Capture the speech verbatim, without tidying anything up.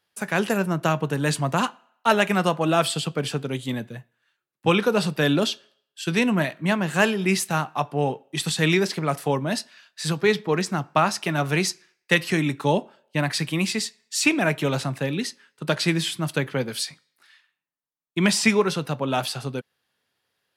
στα καλύτερα δυνατά αποτελέσματα, αλλά και να το απολαύσεις όσο περισσότερο γίνεται. Πολύ κοντά στο τέλος, σου δίνουμε μια μεγάλη λίστα από ιστοσελίδες και πλατφόρμες στις οποίες μπορείς να πας και να βρεις τέτοιο υλικό για να ξεκινήσεις σήμερα κιόλας, αν θέλεις, το ταξίδι σου στην αυτοεκπαίδευση. Είμαι σίγουρος ότι θα απολαύσεις αυτό το